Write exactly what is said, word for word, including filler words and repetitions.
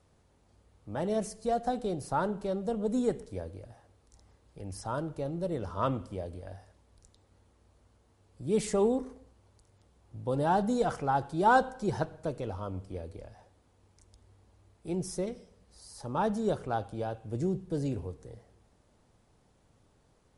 मैंने अर्ज़ किया था कि इंसान के अंदर बदियत किया गया है, इंसान के अंदर इल्हाम किया गया है। ये शऊर बुनियादी अखलाकियात की हद तक इल्हाम किया गया है, इनसे समाजी अखलाकियात वजूद पजीर होते हैं।